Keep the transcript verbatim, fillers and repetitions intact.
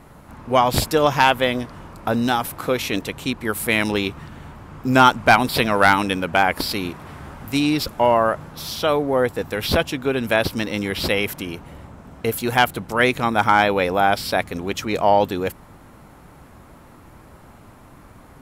while still having enough cushion to keep your family not bouncing around in the back seat. These are so worth it. They're such a good investment in your safety. If you have to brake on the highway last second, which we all do, if